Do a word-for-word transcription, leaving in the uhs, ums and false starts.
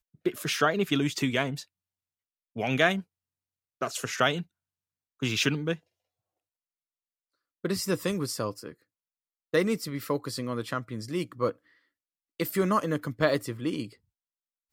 bit frustrating if you lose two games. One game, that's frustrating because you shouldn't be. But this is the thing with Celtic. They need to be focusing on the Champions League, but if you're not in a competitive league,